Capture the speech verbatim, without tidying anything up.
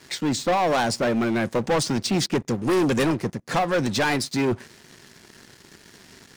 We saw last night Monday Night Football, so the Chiefs get the win, but they don't get the cover. The Giants do.